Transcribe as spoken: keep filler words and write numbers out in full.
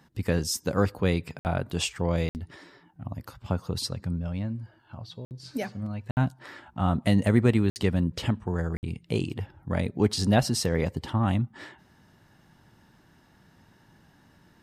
because the earthquake uh, destroyed uh, like probably close to like a million households, yeah. something like that. Um, and everybody was given temporary aid, right, which is necessary at the time.